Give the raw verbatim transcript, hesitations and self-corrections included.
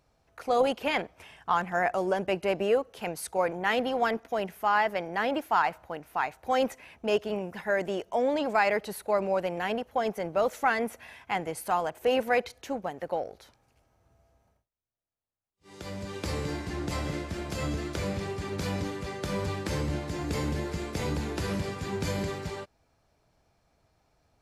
Chloe Kim. On her Olympic debut, Kim scored ninety-one point five and ninety-five point five points, making her the only rider to score more than ninety points in both fronts and the solid favorite to win the gold.